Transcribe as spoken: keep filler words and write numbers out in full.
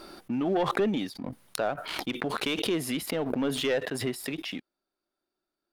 no organismo, tá? E por que que existem algumas dietas restritivas?